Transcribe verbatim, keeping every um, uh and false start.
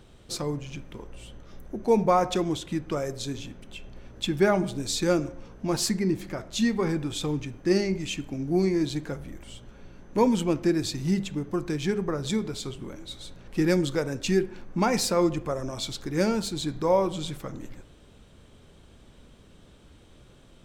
Saúde de todos. O combate ao mosquito Aedes aegypti. Tivemos, nesse ano, uma significativa redução de dengue, chikungunya e zika vírus. Vamos manter esse ritmo e proteger o Brasil dessas doenças. Queremos garantir mais saúde para nossas crianças, idosos e famílias.